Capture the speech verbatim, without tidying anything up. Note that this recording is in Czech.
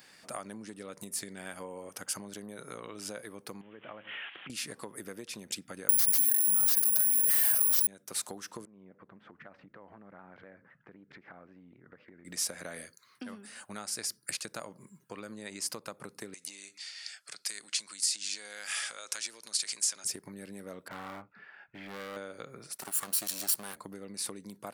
a nemůže dělat nic jiného, tak samozřejmě lze i o tom mluvit, ale spíš jako i ve většině případě, a myslím si, že i u nás je to tak, že vlastně to zkouškovní je potom součástí toho honoráře, který přichází ve chvíli, kdy se hraje. Jo. Mm. U nás je ještě ta, podle mě, jistota pro ty lidi, pro ty účinkující, že ta životnost těch inscenací je poměrně velká, že troufám si říct, že jsme jakoby velmi solidní partner